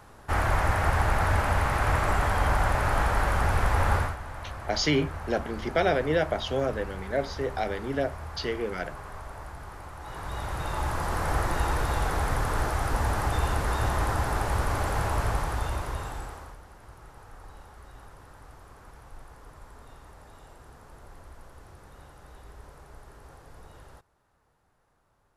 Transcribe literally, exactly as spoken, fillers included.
Así, la principal avenida pasó a denominarse Avenida Che Guevara.